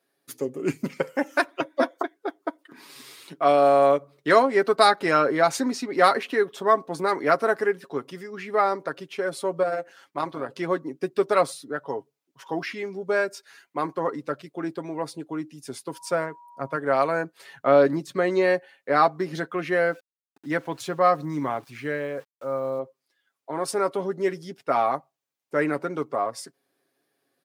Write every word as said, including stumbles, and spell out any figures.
Uh, jo, je to tak, já, já si myslím, já ještě, co mám poznám, já teda kreditku taky využívám, taky ČSOB, mám to taky hodně, teď to teda jako zkouším vůbec, mám toho i taky kvůli tomu vlastně, kvůli té cestovce a tak dále. Uh, nicméně já bych řekl, že je potřeba vnímat, že uh, ono se na to hodně lidí ptá, tady na ten dotaz,